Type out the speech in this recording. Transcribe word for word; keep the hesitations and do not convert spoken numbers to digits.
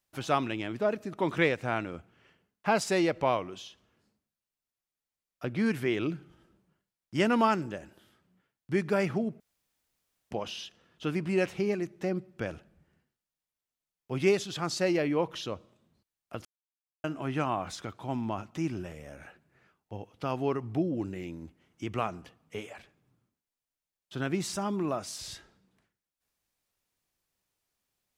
församlingen. Vi tar riktigt konkret här nu. Här säger Paulus att Gud vill genom anden bygga ihop oss så att vi blir ett heligt tempel. Och Jesus han säger ju också att han och jag ska komma till er och ta vår boning ibland er. Så när vi samlas